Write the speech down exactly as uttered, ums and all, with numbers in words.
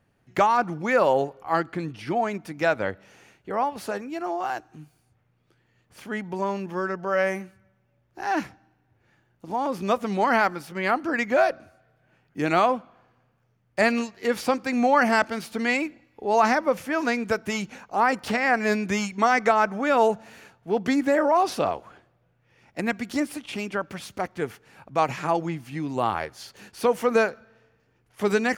God will are conjoined together, you're all of a sudden, you know what? Three blown vertebrae, eh, as long as nothing more happens to me, I'm pretty good, you know? And if something more happens to me, well, I have a feeling that the I can and the my God will will be there also. And it begins to change our perspective about how we view lives. So for the for the next